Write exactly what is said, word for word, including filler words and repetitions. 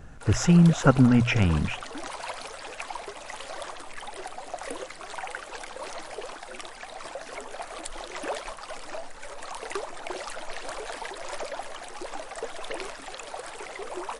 The scene suddenly changed.